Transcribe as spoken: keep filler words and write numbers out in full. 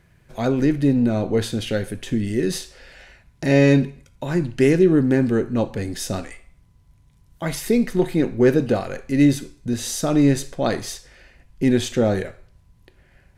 I lived in uh, Western Australia for two years and I barely remember it not being sunny. I think looking at weather data, it is the sunniest place in Australia.